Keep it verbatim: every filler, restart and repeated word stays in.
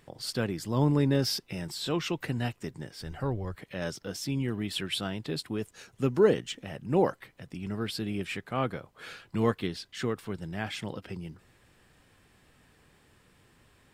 studies loneliness and social connectedness in her work as a senior research scientist with The Bridge at N O R C at the University of Chicago. N O R C is short for the National Opinion